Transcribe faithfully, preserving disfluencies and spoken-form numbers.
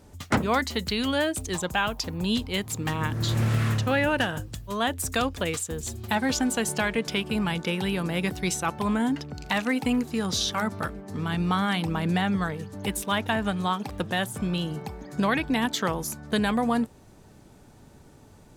Your to-do list is about to meet its match. Toyota, let's go places. Ever since I started taking my daily omega three supplement, everything feels sharper. My mind, my memory. It's like I've unlocked the best me. Nordic Naturals, the number one